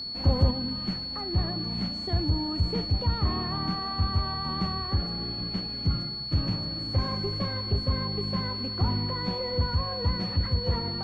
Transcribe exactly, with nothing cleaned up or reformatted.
Alam semusika. Sabi, sabi, sabi, sabi ko kay Lola ang iyong